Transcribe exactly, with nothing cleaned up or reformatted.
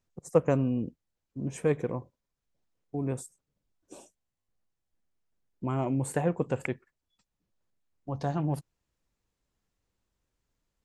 يا اسطى كان، مش فاكر اه. قول يا اسطى. ما مستحيل كنت افتكر. مستحيل مف-